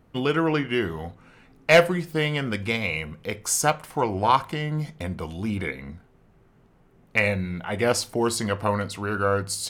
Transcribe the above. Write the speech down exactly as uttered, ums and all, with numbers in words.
literally do everything in the game except for locking and deleting. And I guess forcing opponents' rearguards